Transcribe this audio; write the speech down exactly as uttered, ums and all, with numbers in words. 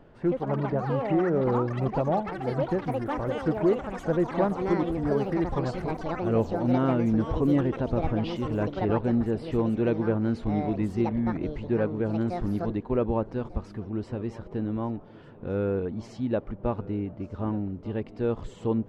C'est pour la modernité, euh, notamment, la vitesse, vous parlez de secouer, ça va être quoi un petit peu les priorités, les premières choses? Alors, on a une première étape à franchir là, qui est l'organisation de la gouvernance au niveau des élus et puis de la gouvernance au niveau des collaborateurs, parce que vous le savez certainement, euh, ici, la plupart des, des grands directeurs sont